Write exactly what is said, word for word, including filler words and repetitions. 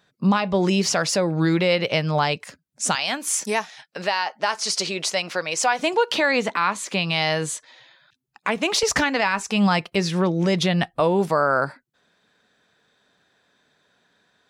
my beliefs are so rooted in like science yeah. that that's just a huge thing for me. So I think what Carrie's asking is, I think she's kind of asking like, is religion over?